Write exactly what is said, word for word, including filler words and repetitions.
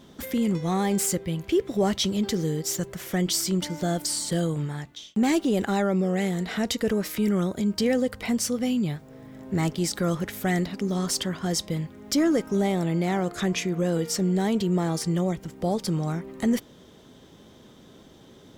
Coffee and wine sipping, people watching interludes that the French seem to love so much. Maggie and Ira Moran had to go to a funeral in Deer Lick, Pennsylvania. Maggie's girlhood friend had lost her husband. Deer Lick lay on a narrow country road some ninety miles north of Baltimore, and the